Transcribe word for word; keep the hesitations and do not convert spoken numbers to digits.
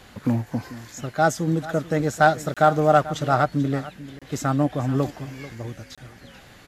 आप लोगों को? सरकार से उम्मीद करते हैं कि सरकार द्वारा कुछ राहत मिले किसानों को, हम लोग को बहुत अच्छा।